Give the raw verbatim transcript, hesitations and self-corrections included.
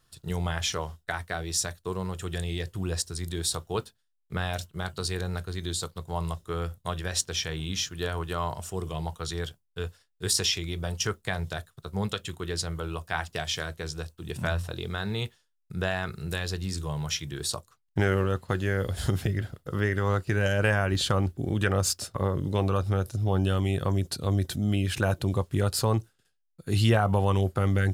nyomás a ká ká vé szektoron, hogy hogyan élje túl ezt az időszakot, mert, mert azért ennek az időszaknak vannak ö, nagy vesztesei is, ugye, hogy a, a forgalmak azért ö, összességében csökkentek. Tehát mondhatjuk, hogy ezen belül a kártyás elkezdett ugye felfelé menni, de, de ez egy izgalmas időszak. Én örülök, hogy végre, végre valaki reálisan ugyanazt a gondolatmenetet mondja, ami, amit, amit mi is látunk a piacon. Hiába van open